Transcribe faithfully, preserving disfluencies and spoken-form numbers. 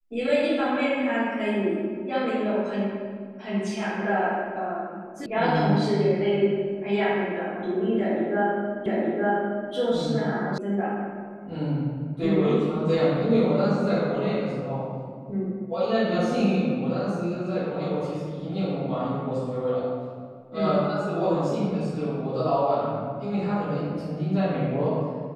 因为一方面它可以让你有很很强的呃，然后同时也可以培养你的独立的一个的一个做事啊，真的，嗯，对，我嗯也希望这样，因为我当时在国内的时候，嗯我应该比较幸运，我当时在国内，我其实已经念不完一个博士学位了。呃，嗯但是我很幸运的是，我的老板，因为他可能曾经在美国。